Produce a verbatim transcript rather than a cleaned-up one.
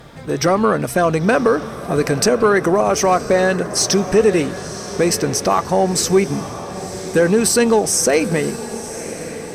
the drummer and a founding member of the contemporary garage rock band Stupidity, based in Stockholm, Sweden. Their new single, Save Me,